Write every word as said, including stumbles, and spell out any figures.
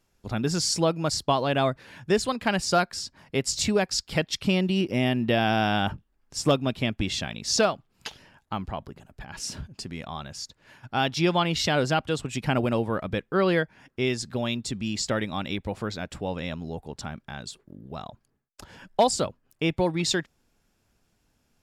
time. This is Slugma Spotlight Hour. This one kind of sucks. It's two X Catch Candy, and uh, Slugma can't be shiny. So I'm probably going to pass, to be honest. Uh, Giovanni Shadow Zapdos, which we kind of went over a bit earlier, is going to be starting on April first at twelve A M local time as well. Also, April Research